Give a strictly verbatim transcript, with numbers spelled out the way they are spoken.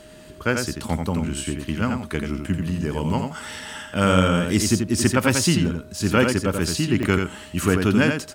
C'est trente ans que je suis écrivain, en tout cas que je publie des romans. Euh, et c'est, et c'est pas facile. C'est vrai que c'est pas facile et qu'il faut être honnête.